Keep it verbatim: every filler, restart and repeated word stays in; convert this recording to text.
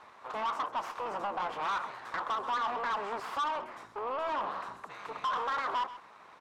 que essa pesquisa do I B G E apontou a imagem de cem mil para Maranhão.